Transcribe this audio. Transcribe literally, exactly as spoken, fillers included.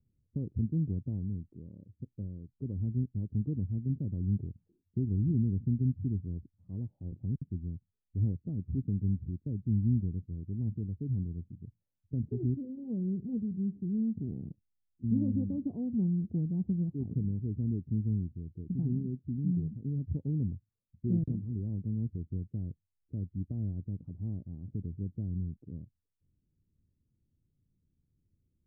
呃，从中国到那个呃哥本哈根，然后从哥本哈根再到英国，结果入那个申根区的时候查了好长时间，然后我再出申根区再进英国的时候就浪费了非常多的时间。但其实是因为目的地是英国，如果说都是欧盟国家会不会好？就可能会相对轻松一些，对，就是因为去英国，它、嗯、因为它脱欧了嘛，所以像马里奥刚刚所说，在在迪拜啊，在卡塔尔啊，或者说在那个